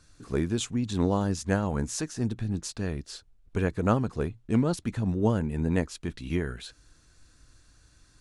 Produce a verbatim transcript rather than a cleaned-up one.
This region lies now in six independent states, but economically, it must become one in the next fifty years.